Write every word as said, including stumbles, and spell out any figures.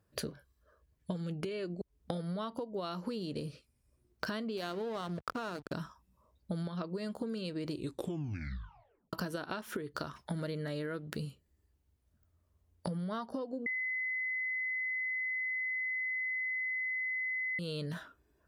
Omudeegu omu mwaka ogwahwire kandi yaaba owa mukaaga omu mwaka gw'enkumi ibiri ikumi za Africa omuri Nairobi. Omu mwaka ogu ina